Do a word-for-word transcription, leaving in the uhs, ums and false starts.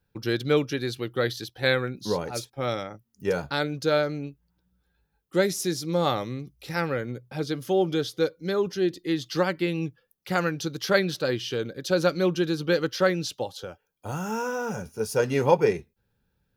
Mildred. Mildred is with Grace's parents, right. as per. Yeah. And um, Grace's mum, Karen, has informed us that Mildred is dragging Karen to the train station. It turns out Mildred is a bit of a train spotter. Ah, that's her new hobby.